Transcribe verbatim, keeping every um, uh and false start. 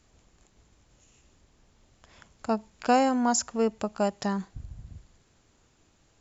какая москвы по кота